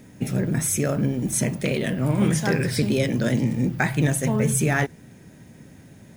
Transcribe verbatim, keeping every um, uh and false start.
información certera, ¿no? Exacto, me estoy refiriendo sí. en páginas especiales.